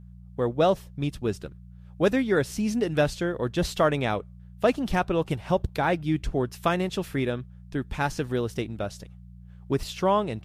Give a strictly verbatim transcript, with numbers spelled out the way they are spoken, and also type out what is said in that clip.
where wealth meets wisdom. Whether you're a seasoned investor or just starting out, Viking Capital can help guide you towards financial freedom through passive real estate investing. With strong and